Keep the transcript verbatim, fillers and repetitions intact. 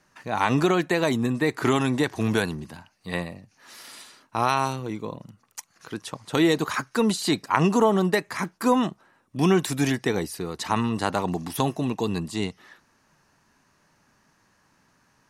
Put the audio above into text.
안 그럴 때가 있는데 그러는 게 봉변입니다. 예. 아, 이거. 그렇죠. 저희 애도 가끔씩 안 그러는데 가끔 문을 두드릴 때가 있어요. 잠 자다가 뭐 무서운 꿈을 꿨는지.